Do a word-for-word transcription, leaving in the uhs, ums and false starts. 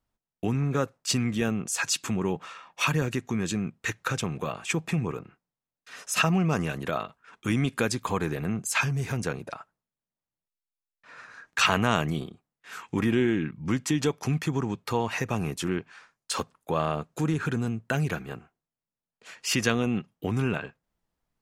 온갖 진기한 사치품으로 화려하게 꾸며진 백화점과 쇼핑몰은 사물만이 아니라 의미까지 거래되는 삶의 현장이다. 가나안이 우리를 물질적 궁핍으로부터 해방해줄 젖과 꿀이 흐르는 땅이라면 시장은 오늘날